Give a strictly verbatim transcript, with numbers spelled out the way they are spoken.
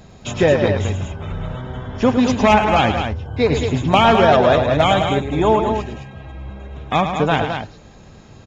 Disturbance. Something's quite right. This is my railway and I give the orders. After that,